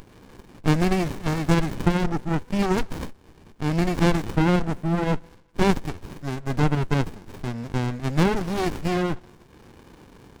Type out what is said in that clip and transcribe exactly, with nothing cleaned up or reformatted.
and then he, and he got his plan before Felix, and then he got his plan before Festus, the, the governor Festus. And, and, and notice here,